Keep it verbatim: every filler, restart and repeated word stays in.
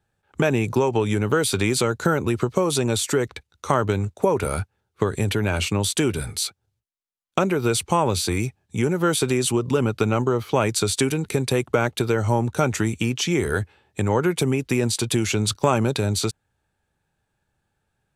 Many global universities are currently proposing a strict carbon quota for international students. Under this policy, universities would limit the number of flights a student can take back to their home country each year in order to meet the institution's climate and